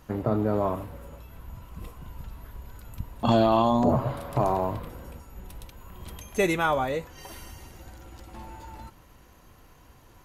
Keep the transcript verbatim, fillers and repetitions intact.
簡單啫嘛。係啊。係啊。即係點啊，偉？